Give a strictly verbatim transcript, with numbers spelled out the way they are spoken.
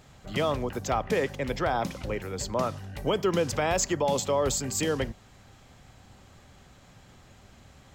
Young with the top pick in the draft later this month. Winthrop men's basketball star Sincere McNeil